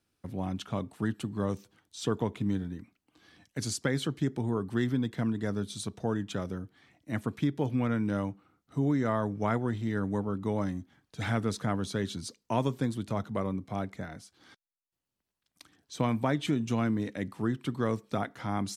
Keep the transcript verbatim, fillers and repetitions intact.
I've launched called Grief to Growth Circle Community. It's a space for people who are grieving to come together to support each other, and for people who want to know who we are, why we're here, where we're going, to have those conversations, all the things we talk about on the podcast. So I invite you to join me at grief to growth dot com